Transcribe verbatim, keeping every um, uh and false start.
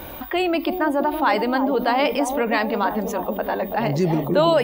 वाकई में कितना ज़्यादा फ़ायदेमंद होता है इस प्रोग्राम के माध्यम से उनको पता लगता है। जी बिल्कुल। तो